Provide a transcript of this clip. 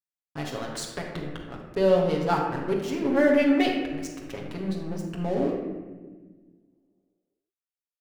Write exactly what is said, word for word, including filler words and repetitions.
I shall expect him to fulfill his offer which you heard him make, Mister Jenkins and Mister Mole."